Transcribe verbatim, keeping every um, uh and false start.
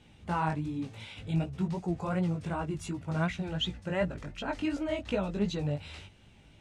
stari, ima duboko ukorenjenu tradiciju u ponašanju naših predaka, čak i uz neke određene